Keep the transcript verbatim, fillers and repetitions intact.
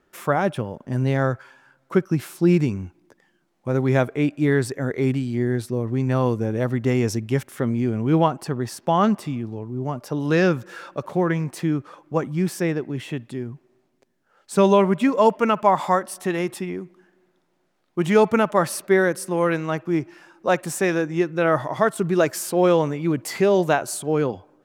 fragile and they are quickly fleeting. Whether we have eight years or eighty years, Lord, we know that every day is a gift from you, and we want to respond to you, Lord. We want to live according to what you say that we should do. So, Lord, would you open up our hearts today to you? Would you open up our spirits, Lord, and like we like to say that, that our hearts would be like soil and that you would till that soil